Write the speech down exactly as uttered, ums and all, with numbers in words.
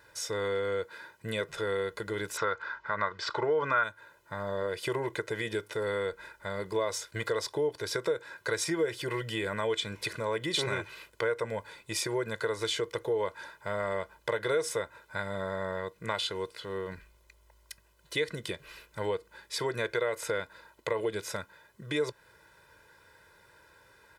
нет, как говорится, она бескровная. Хирург это видит глаз в микроскоп, то есть это красивая хирургия, она очень технологичная, mm-hmm. поэтому и сегодня как раз за счет такого прогресса нашей вот техники, вот, сегодня операция проводится без